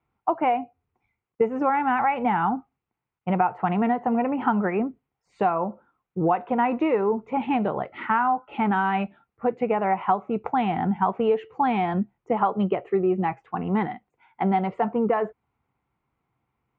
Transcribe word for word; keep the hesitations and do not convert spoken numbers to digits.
okay, this is where I'm at right now. In about twenty minutes, I'm going to be hungry. So what can I do to handle it? How can I put together a healthy plan, healthy-ish plan to help me get through these next twenty minutes? And then if something does